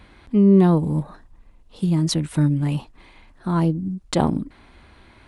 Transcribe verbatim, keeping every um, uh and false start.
"No," he answered firmly. "I don't."